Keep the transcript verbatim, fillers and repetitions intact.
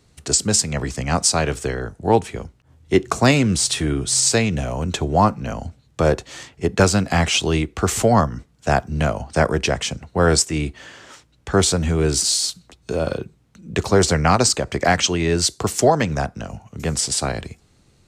dismissing everything outside of their worldview. It claims to say no and to want no, but it doesn't actually perform that no, that rejection. Whereas the person who is uh, declares they're not a skeptic actually is performing that no against society.